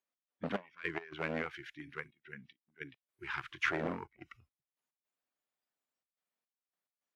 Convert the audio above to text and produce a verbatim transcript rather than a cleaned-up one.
In twenty-five years, when you're fifteen, twenty, twenty, twenty, we have to train our people.